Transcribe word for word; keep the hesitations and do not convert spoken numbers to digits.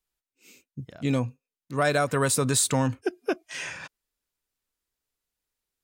yeah. you know, ride out the rest of this storm.